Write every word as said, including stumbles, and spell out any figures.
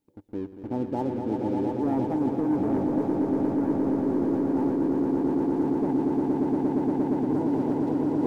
Dan gaan we dadelijk